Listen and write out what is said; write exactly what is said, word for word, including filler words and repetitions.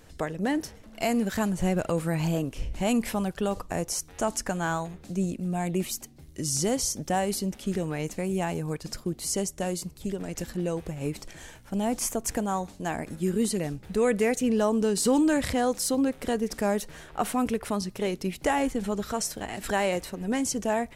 parlement. En we gaan het hebben over Henk. Henk van der Klok uit Stadskanaal, die maar liefst zesduizend kilometer, ja je hoort het goed, zesduizend kilometer gelopen heeft vanuit Stadskanaal naar Jeruzalem. Door dertien landen, zonder geld, zonder creditcard, afhankelijk van zijn creativiteit en van de gastvrijheid van de mensen daar.